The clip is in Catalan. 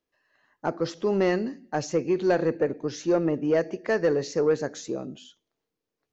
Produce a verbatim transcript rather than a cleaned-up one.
Acostumen a seguir la repercussió mediàtica de les seves accions.